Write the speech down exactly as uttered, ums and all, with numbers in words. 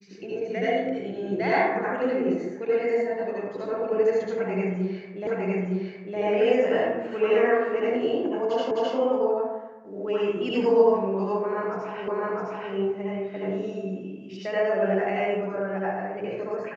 إن ده مع كل الناس، كل الناس هتاخد الكورسات، كل الناس هتشوف الحاجات دي، لا الحاجات دي، لا لازم فلان الفلاني إيه، هو شغله شغله هو وإيده هو في الموضوع بمعنى أصح بمعنى أصح إن أنت هتخلّيه يشتغل والّا لأ، يكبر والّا لأ، تلاقي فرص